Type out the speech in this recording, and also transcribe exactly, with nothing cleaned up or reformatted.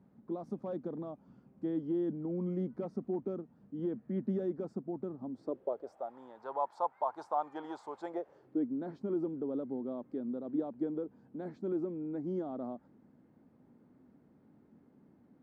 Classify करना कि ये नून लीग का सपोर्टर, ये पीटीआई का सपोर्टर, हम सब पाकिस्तानी हैं। जब आप सब पाकिस्तान के लिए सोचेंगे तो एक नेशनलिज्म डेवलप होगा आपके अंदर। अभी आपके अंदर नेशनलिज्म नहीं आ रहा।